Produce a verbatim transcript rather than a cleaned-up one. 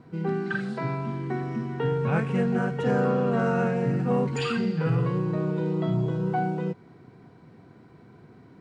I cannot tell, I hope she knows.